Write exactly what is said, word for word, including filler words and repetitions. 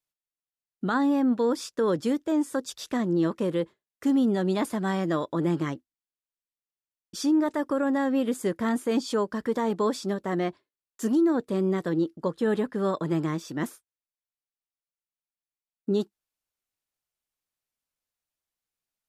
まん延防止等重点措置期間における区民の皆様へのお願い。新型コロナウイルス感染症拡大防止のため、次の点などにご協力をお願いします。に